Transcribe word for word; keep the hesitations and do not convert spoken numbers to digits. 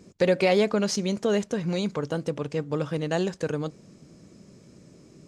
Pero que haya conocimiento de esto es muy importante porque por lo general los terremotos